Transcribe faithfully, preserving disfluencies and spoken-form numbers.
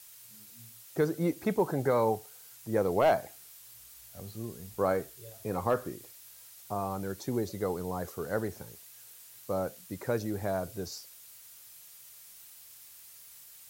Because mm-hmm. people can go the other way. Absolutely. Right? Yeah. In a heartbeat. Uh, and there are two ways to go in life for everything. But because you had this